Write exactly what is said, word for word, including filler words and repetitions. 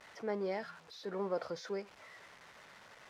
De toute manière, selon votre souhait.